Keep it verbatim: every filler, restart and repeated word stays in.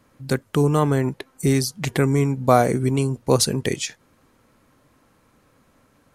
The tournament is determined by winning percentage.